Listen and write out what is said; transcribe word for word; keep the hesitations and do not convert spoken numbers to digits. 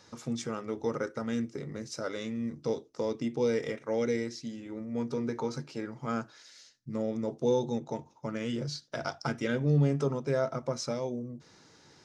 funcionando correctamente. Me salen to- todo tipo de errores y un montón de cosas que no, ah, no, no puedo con, con- con ellas. ¿A, a ti en algún momento no te ha, ha pasado un